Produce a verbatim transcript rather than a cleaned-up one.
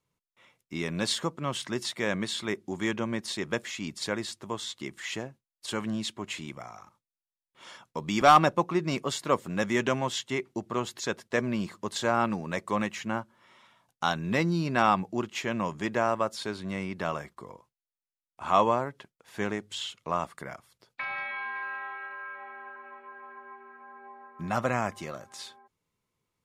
je neschopnost lidské mysli uvědomit si ve vší celistvosti vše, co v ní spočívá. Obýváme poklidný ostrov nevědomosti uprostřed temných oceánů nekonečna a není nám určeno vydávat se z něj daleko. Howard Phillips Lovecraft. Navrátilec.